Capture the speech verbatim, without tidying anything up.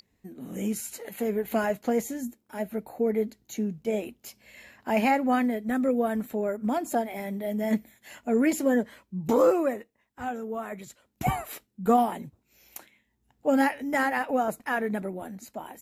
least favorite five places I've recorded to date. I had one at number one for months on end, and then a recent one blew it out of the water, just poof, gone. Well, not, not, well, out of number one spots.